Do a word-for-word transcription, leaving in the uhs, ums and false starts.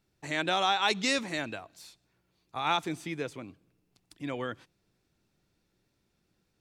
handout, I, I give handouts. I often see this when, you know, we're